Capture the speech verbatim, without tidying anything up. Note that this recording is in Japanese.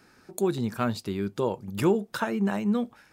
工事に関して言うと業界内の